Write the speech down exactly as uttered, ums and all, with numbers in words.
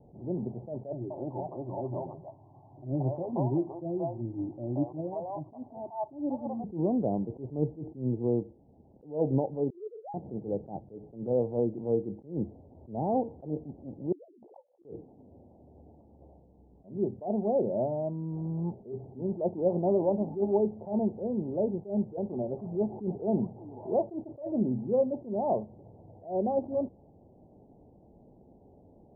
根本就不算在你很好很好很好。And the problem with players in the early playoffs, I think that they would have been a rundown because most of the teams were, well, not very good at adapting to their tactics, and they're a very, very good team. Now, I mean, we're good. And by the way, um, it seems like we have another round of giveaways coming in. Ladies and gentlemen, if you just tuned in, welcome to Academy. You're missing out. Uh, now if you want